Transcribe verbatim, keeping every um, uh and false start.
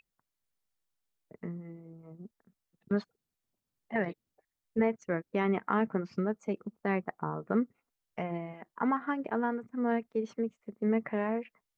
Eee, nas Evet, network yani ağ konusunda teknikler de aldım. Eee, ama hangi alanda tam olarak gelişmek istediğime karar